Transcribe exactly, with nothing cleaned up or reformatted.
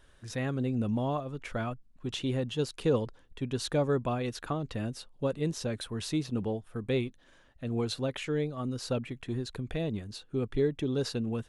examining the maw of a trout which he had just killed to discover by its contents what insects were seasonable for bait, and was lecturing on the subject to his companions, who appeared to listen with